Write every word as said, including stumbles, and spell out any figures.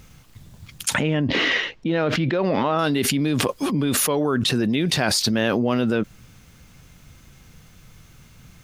And, you know, if you go on, if you move move forward to the New Testament, one of the